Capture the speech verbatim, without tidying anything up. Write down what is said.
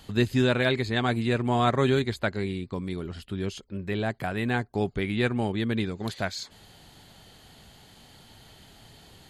de Ciudad Real, que se llama Guillermo Arroyo y que está aquí conmigo en los estudios de la cadena COPE. Guillermo, bienvenido, ¿cómo estás?